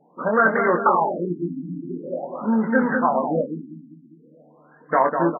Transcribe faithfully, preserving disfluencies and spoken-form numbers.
从来没有大红心，你真讨厌。早知道